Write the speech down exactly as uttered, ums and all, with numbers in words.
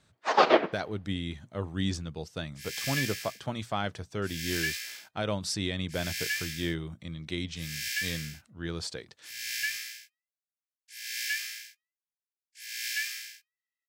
that would be a reasonable thing. But twenty to twenty-five to thirty years, I don't see any benefit for you in engaging in real estate.